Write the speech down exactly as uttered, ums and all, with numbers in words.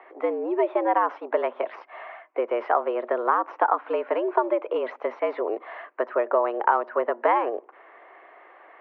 de nieuwe generatie beleggers. Dit is alweer de laatste aflevering van dit eerste seizoen. But we're going out with a bang.